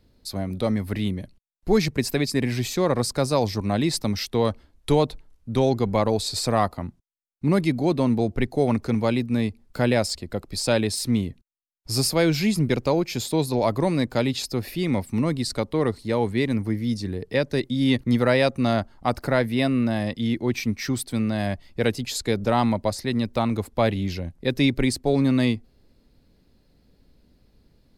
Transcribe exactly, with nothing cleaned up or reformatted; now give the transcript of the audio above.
в своем доме в Риме. Позже представитель режиссера рассказал журналистам, что тот долго боролся с раком. Многие годы он был прикован к инвалидной коляске, как писали СМИ. За свою жизнь Бертолуччи создал огромное количество фильмов, многие из которых, я уверен, вы видели. Это и невероятно откровенная и очень чувственная эротическая драма «Последнее танго в Париже». Это и преисполненный